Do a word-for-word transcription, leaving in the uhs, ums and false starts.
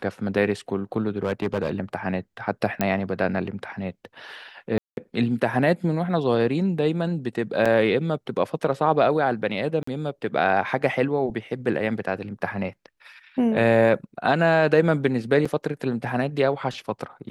في مدارس، كل كله دلوقتي بدأ الامتحانات، حتى احنا يعني بدأنا الامتحانات. الامتحانات من واحنا صغيرين دايما بتبقى يا اما بتبقى فترة صعبة قوي على البني آدم، يا اما بتبقى حاجة حلوة وبيحب الأيام بتاعة الامتحانات. مم. آه، انا دايما بالنسبة لي فترة الامتحانات دي اوحش فترة.